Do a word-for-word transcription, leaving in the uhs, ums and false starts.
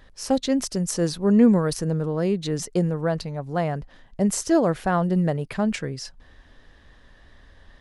Such instances were numerous in the Middle Ages in the renting of land, and still are found in many countries.